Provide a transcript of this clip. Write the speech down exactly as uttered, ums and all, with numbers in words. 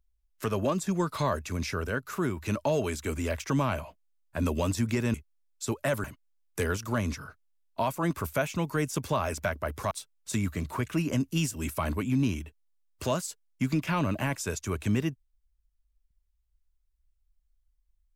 For the ones who work hard to ensure their crew can always go the extra mile, and the ones who get in so every time, there's Grainger, offering professional-grade supplies backed by pros so you can quickly and easily find what you need. Plus, you can count on access to a committed